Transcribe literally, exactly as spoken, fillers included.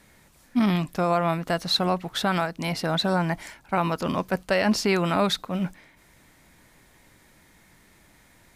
Hmm, tuo varmaan mitä tuossa lopuksi sanoit, niin se on sellainen Raamatun opettajan siunaus, kun